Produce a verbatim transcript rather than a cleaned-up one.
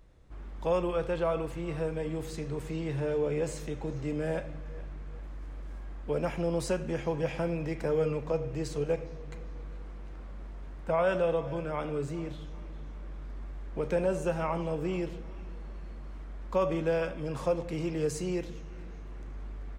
قالوا أتجعل فيها من يفسد فيها ويسفك الدماء ونحن نسبح بحمدك ونقدس لك. تعالى ربنا عن وزير وتنزه عن نظير، قبل من خلقه اليسير